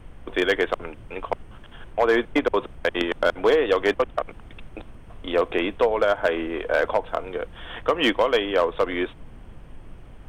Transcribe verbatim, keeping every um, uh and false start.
數字咧其實唔準確。我哋要知道就係誒每一日有幾多人，而有幾多咧係誒確診嘅。咁如果你由十二月